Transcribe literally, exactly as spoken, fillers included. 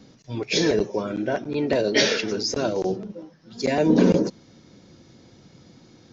umuco nyarwanda n'indangagaciro zawo byamye